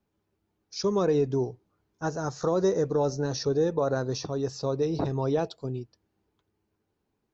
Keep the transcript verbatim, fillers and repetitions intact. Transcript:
شماره دو، از افراد ابراز نشده با روشهای سادهای حمایت کنید.